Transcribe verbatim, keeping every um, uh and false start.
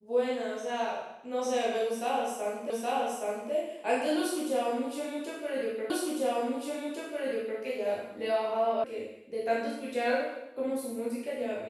Bueno, o sea, no sé, me gusta bastante, me gusta bastante. Antes lo escuchaba mucho, mucho, pero yo creo que lo escuchaba mucho, mucho, pero yo creo que ya le he bajado, que de tanto escuchar como su música ya